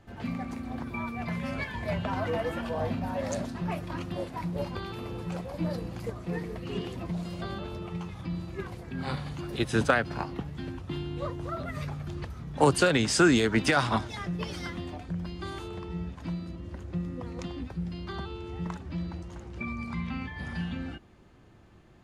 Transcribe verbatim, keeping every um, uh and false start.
一直在跑。哦，这里视野比较好。